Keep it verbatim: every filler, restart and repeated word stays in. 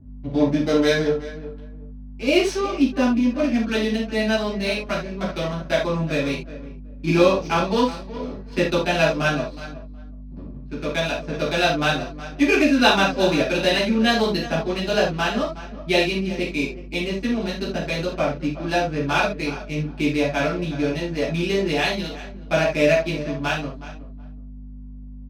Un punto intermedio. Eso, y también, por ejemplo, hay una escena donde Frances McDormand está con un bebé y luego ambos se tocan las manos. Se tocan, la, se tocan las manos. Yo creo que esa es la más obvia, pero también hay una donde están poniendo las manos y alguien dice que en este momento están cayendo partículas de Marte en que viajaron millones de miles de años para caer aquí en sus manos.